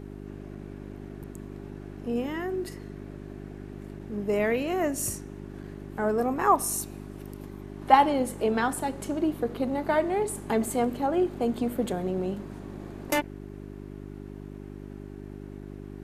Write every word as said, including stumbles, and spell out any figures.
And there he is, our little mouse. That is a mouse activity for kindergartners. I'm Sam Kelly. Thank you for joining me.